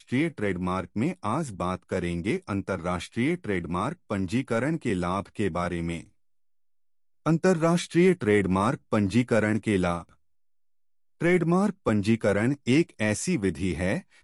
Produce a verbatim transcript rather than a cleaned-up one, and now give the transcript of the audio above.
राष्ट्रीय ट्रेडमार्क में आज बात करेंगे अंतर्राष्ट्रीय ट्रेडमार्क पंजीकरण के लाभ के बारे में। अंतर्राष्ट्रीय ट्रेडमार्क पंजीकरण के लाभ। ट्रेडमार्क पंजीकरण एक ऐसी विधि है